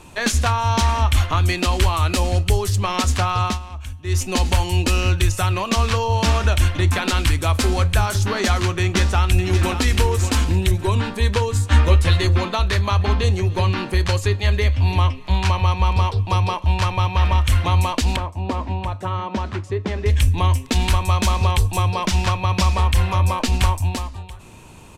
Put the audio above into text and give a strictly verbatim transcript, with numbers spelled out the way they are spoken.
I me no want no bushmaster. This no bungle, this a no no load. The cannon bigger for dash where you road and get a new gun fi bus, new gun fi bus. Go tell the world that them about the new gun fi bus. It name the mama mama mama mama mama mama mama mama mathematics. It name the mama mama mama mama mama mama mama mama.